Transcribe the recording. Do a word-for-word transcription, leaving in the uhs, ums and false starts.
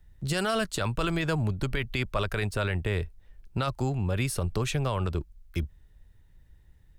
జనాల చెంపలమీద ముద్దు పెట్టి పలకరించాలంటే నాకు మరీ సంతోషంగా ఉండదు.